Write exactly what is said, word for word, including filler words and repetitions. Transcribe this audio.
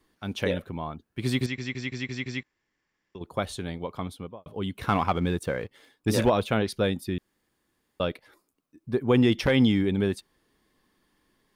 and chain yeah. of command, because you because you because you because you because you because you you questioning what comes from above, or you cannot have a military. This yeah. is what I was trying to explain to, like, th- when they train you in the military,